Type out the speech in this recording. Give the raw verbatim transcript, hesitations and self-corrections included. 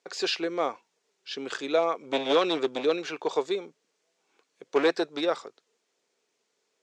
גלקסיה שלמה שמכילה ביליונים וביליונים של כוכבים פולטת ביחד.